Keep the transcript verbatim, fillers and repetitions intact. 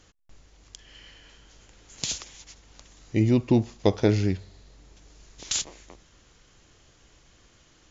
ютуб покажи